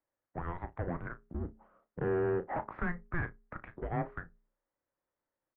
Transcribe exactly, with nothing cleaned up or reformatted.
뭐 연습 학원이 있고, 어, 학생 때, 특히 고등학생